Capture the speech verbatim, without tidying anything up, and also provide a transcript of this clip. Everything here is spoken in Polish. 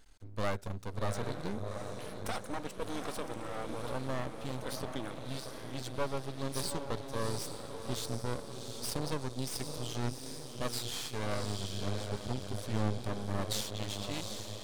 Brighton to wraca do gry? Tak, ma być podobnie gotowy na, na pięć stopnia. Liczbowo wygląda super, to jest liczne, bo są zawodnicy, którzy patrzy się, jeżeli liczbę punktów i on tam ma trzydzieści,